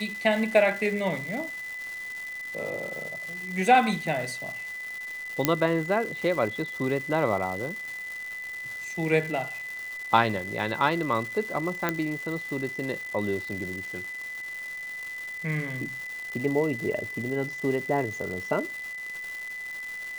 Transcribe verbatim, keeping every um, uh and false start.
İlk kendi karakterini oynuyor. Ee, güzel bir hikayesi var. Ona benzer şey var işte, suretler var abi. Suretler. Aynen, yani aynı mantık ama sen bir insanın suretini alıyorsun gibi düşün. Hmm. Film oydu ya. Filmin adı Suretlerdi sanırsam.